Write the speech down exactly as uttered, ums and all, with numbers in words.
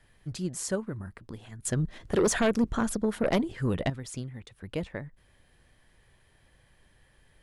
indeed so remarkably handsome that it was hardly possible for any who had ever seen her to forget her.